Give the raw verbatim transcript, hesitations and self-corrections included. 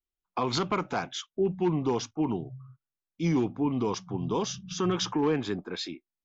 Els apartats u punt dos punt u i u punt dos punt dos són excloents entre si.